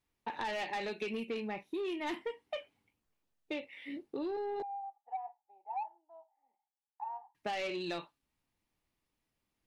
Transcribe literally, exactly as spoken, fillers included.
a, a lo que ni te imaginas. uh, Transpirando hasta en los